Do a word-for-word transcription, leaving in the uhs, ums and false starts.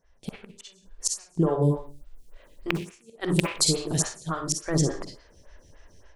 temperature subnormal, and fear and vomiting are sometimes present.